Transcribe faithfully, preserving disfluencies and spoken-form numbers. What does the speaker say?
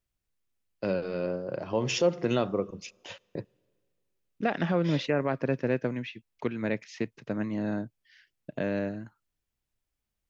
آه هو مش شرط نلعب برقم ستة. لا، نحاول نمشي أربعة تلاتة تلاتة ونمشي بكل المراكز ستة تمانية. آه